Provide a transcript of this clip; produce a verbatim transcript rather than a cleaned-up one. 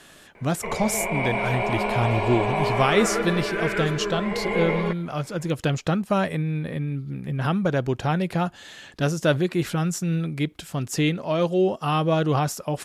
Was kosten denn eigentlich Karnivoren? Ich weiß, wenn ich auf deinen Stand, ähm, als, als ich auf deinem Stand war in, in, in Hamm bei der Botanica, dass es da wirklich Pflanzen gibt von zehn Euro, aber du hast auch